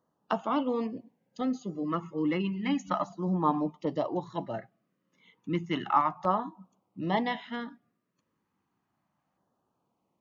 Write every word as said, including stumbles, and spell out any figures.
أفعال تنصب مفعولين ليس أصلهما مبتدأ وخبر، مثل أعطى، منح،